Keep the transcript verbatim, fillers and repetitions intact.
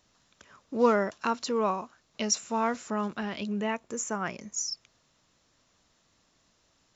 War, after all, is far from an exact science.